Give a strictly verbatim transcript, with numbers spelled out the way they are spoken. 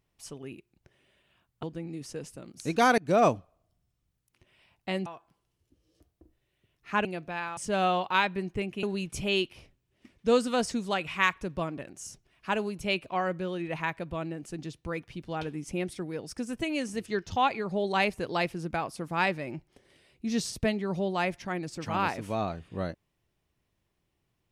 obsolete. Building new systems. It gotta go. And how to about so I've been thinking, we take those of us who've like hacked abundance. How do we take our ability to hack abundance and just break people out of these hamster wheels? Because the thing is, if you're taught your whole life that life is about surviving, you just spend your whole life trying to survive. Trying to survive, right.